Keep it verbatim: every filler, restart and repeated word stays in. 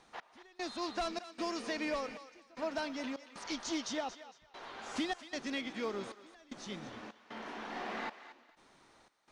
Sultanlar zoru seviyor. Buradan geliyoruz. iki iki yap. Final netine gidiyoruz. Final için.